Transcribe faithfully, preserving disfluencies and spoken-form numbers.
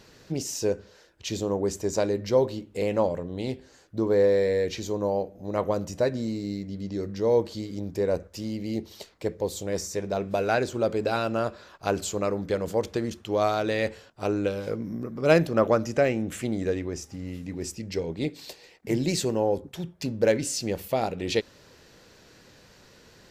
Ci sono queste sale giochi enormi dove ci sono una quantità di, di videogiochi interattivi che possono essere dal ballare sulla pedana al suonare un pianoforte virtuale, al, veramente una quantità infinita di questi, di questi giochi e lì sono tutti bravissimi a farli. Cioè,